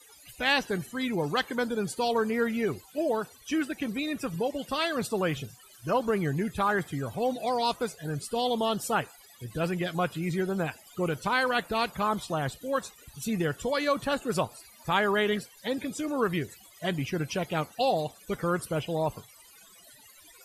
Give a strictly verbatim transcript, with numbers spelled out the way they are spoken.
Fast and free to a recommended installer near you. Or choose the convenience of mobile tire installation. They'll bring your new tires to your home or office and install them on site. It doesn't get much easier than that. Go to TireRack.com slash sports to see their Toyo test results, tire ratings, and consumer reviews. And be sure to check out all the current special offers.